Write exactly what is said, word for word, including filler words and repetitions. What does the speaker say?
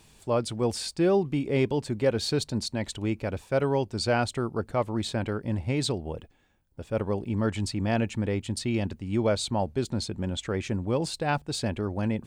Floods will still be able to get assistance next week at a federal disaster recovery center in Hazelwood. The Federal Emergency Management Agency and the U S Small Business Administration will staff the center when it